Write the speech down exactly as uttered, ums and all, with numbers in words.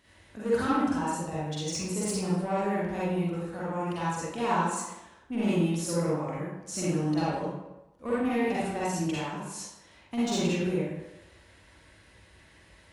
Of the common class of beverages consisting of water impregnated with carbonic acid gas, we may name soda water, single and double, ordinary effervescing draughts, and ginger beer.